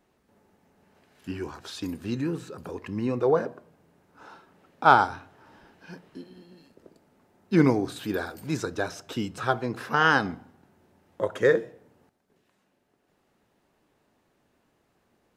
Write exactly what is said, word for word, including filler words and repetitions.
You have seen videos about me on the web? Ah, you know, sweetheart, these are just kids having fun, okay?